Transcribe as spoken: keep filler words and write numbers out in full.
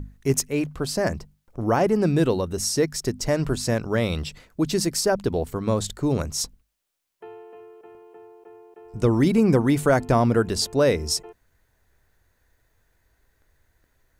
It's eight percent, right in the middle of the six to ten percent range, which is acceptable for most coolants. The reading the refractometer displays